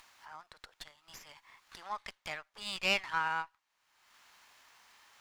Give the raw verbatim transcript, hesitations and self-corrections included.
I want to talk Chinese eh. Chemotherapy then uh